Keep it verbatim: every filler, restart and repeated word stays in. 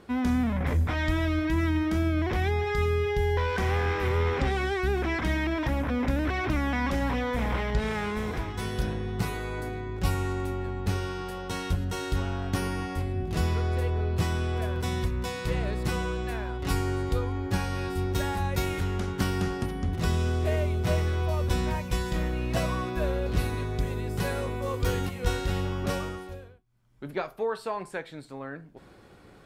We've got four song sections to learn.